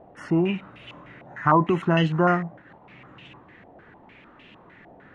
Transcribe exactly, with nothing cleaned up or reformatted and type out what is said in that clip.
See how to flash the